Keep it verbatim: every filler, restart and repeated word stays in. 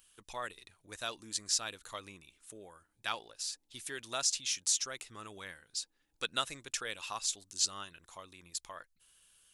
departed, without losing sight of Carlini, for, doubtless, he feared lest he should strike him unawares, but nothing betrayed a hostile design on Carlini's part.